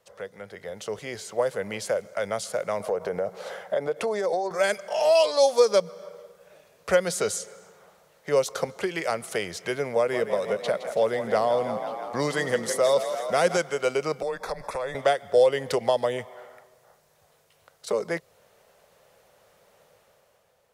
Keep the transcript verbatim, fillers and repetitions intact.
pregnant again. So his wife and me sat, and us sat down for dinner. And the two-year-old ran all over the premises. He was completely unfazed, didn't worry about the chap falling down, bruising himself. Neither did the little boy come crying back, bawling to Mama. So they